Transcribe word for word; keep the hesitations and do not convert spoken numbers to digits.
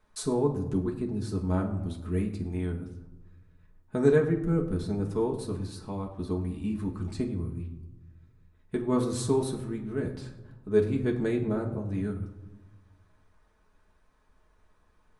saw that the wickedness of man was great in the earth, and that every purpose and the thoughts of his heart was only evil continually. It was a source of regret that he had made man on the earth.